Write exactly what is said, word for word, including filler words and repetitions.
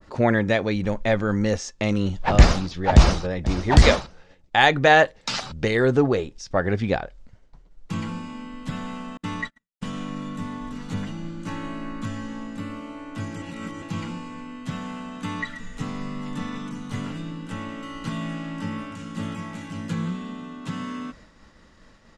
cornered. That way you don't ever miss any of these reactions that I do. Here we go. Agbat, Bear the Weight. Spark it if you got it.